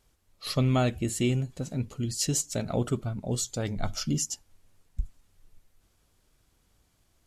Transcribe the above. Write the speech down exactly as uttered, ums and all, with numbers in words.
Schon mal gesehen, dass ein Polizist sein Auto beim Aussteigen abschließt?